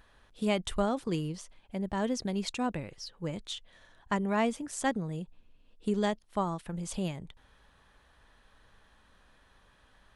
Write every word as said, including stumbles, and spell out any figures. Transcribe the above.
He had twelve leaves and about as many strawberries, which, on rising suddenly, he let fall from his hand.